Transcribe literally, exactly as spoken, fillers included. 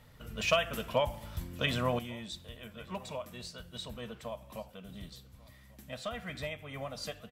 The shape of the clock, these are all used, if it looks like this, this will be the type of clock that it is. Now say for example you want to set the